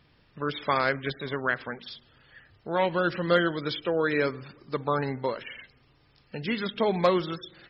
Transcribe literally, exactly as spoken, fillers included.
verse five, just as a reference. We're all very familiar with the story of the burning bush. And Jesus told Moses